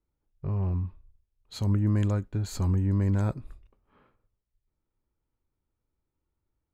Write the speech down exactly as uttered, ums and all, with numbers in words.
Um, some of you may like this, some of you may not.